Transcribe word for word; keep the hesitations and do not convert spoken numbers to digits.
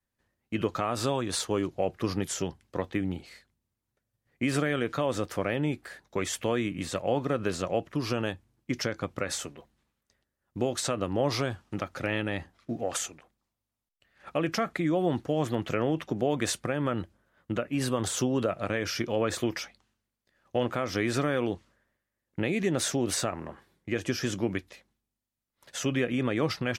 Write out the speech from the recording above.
i dokazao je svoju optužnicu protiv njih. Izrael je kao zatvorenik koji stoji iza ograde za optužene i čeka presudu. Bog sada može da krene u osudu. Ali čak i u ovom poznom trenutku Bog je spreman da izvan suda reši ovaj slučaj. On kaže Izraelu, ne idi na sud sa mnom, jer ćeš izgubiti. Sudija ima još nešto